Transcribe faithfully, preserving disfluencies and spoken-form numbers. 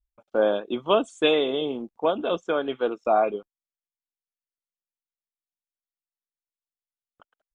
É. E você, hein? Quando é o seu aniversário?